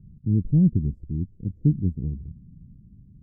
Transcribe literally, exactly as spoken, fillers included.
In reply to this speech, a treat was ordered.